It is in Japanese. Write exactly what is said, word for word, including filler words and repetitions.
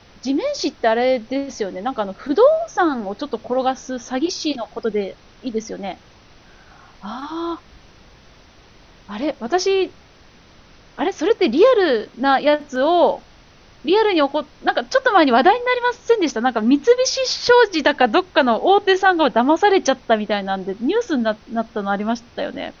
地面師ってあれですよね。なんかあの、不動産をちょっと転がす詐欺師のことでいいですよね。ああ。あれ私、あれそれってリアルなやつを、リアルに起こっ、なんかちょっと前に話題になりませんでした。なんか三菱商事だかどっかの大手さんが騙されちゃったみたいなんで、ニュースに な, なったのありましたよね。